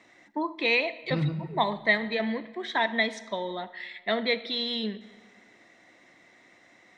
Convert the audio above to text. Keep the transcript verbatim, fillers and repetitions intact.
Porque eu fico Uhum. morta, é um dia muito puxado na escola, é um dia que